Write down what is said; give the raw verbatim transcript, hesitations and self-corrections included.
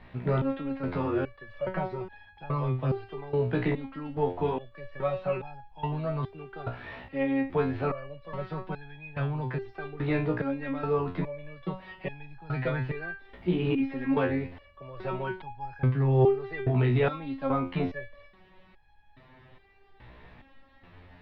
No tuve tanto este, fracaso. Claro, cuando se toma un pequeño club o que se va a salvar, o uno no, nunca eh, puede salvar. Algún profesor puede venir a uno que se está muriendo, que lo han llamado a último minuto, el médico de cabecera, y se le muere, como se ha muerto, por ejemplo, no sé, Boumediam, y estaban quince